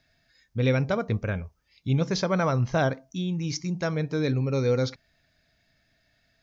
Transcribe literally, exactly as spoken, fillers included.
Me levantaba temprano y no cesaban avanzar indistintamente del número de horas